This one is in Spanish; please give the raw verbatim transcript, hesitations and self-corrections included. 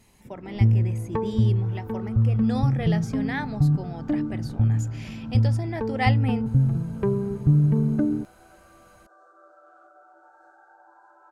la forma en la que decidimos, la forma en que nos relacionamos con otras personas. Entonces, naturalmente,